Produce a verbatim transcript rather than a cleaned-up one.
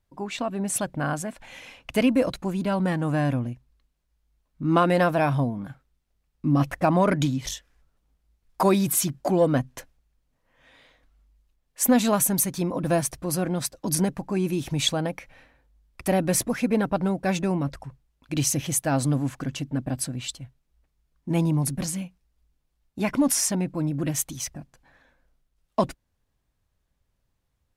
Pokoušela vymyslet název, který by odpovídal mé nové roli. Mamina vrahoun. Matka mordýř. Kojící kulomet. Snažila jsem se tím odvést pozornost od znepokojivých myšlenek, které bez pochyby napadnou každou matku, když se chystá znovu vkročit na pracoviště. Není moc brzy? Jak moc se mi po ní bude stýskat? Od